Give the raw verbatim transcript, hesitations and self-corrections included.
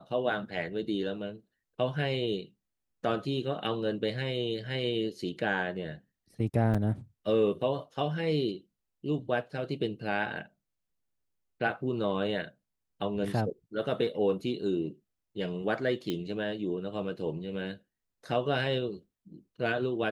เขาวางแผนไว้ดีแล้วมั้งเขาให้ตอนที่เขาเอาเงินไปให้ให้สีกาเนี่ยซีกานะเออเขาเขาให้ลูกวัดเท่าที่เป็นพระอะพระผู้น้อยอ่ะเอาเงินสดครับแล้วก็ไปโอนที่อื่นอย่างวัดไร่ขิงใช่ไหมอยู่นครปฐมใช่ไหมเขาก็ให้พระลูกวัด